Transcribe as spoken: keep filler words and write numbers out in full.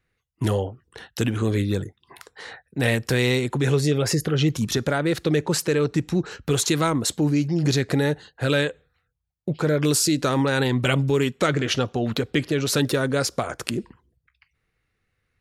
No, to kdybychom věděli. Ne, to je jakoby hrozně vlastně strožitý, protože právě v tom jako stereotypu prostě vám zpovědník řekne, hele, ukradl si tamhle, já nevím, brambory, tak jdeš na pouť a pěkně do Santiaga zpátky.